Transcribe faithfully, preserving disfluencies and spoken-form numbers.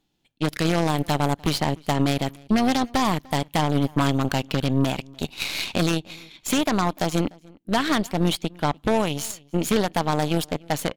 jotka jollain tavalla pysäyttää meidät. Me voidaan päättää, että tämä oli nyt maailmankaikkeuden merkki. Eli siitä mä ottaisin vähän sitä mystiikkaa pois, niin sillä tavalla just, että se